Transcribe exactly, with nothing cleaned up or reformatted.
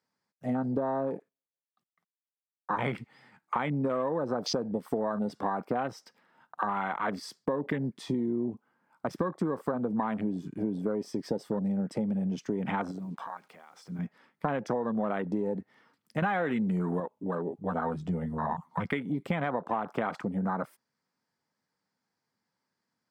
And uh, I I know, as I've said before on this podcast, uh, I've spoken to I spoke to a friend of mine who's who's very successful in the entertainment industry and has his own podcast, and I kind of told him what I did, and I already knew what what, what I was doing wrong. Like, you can't have a podcast when you're not a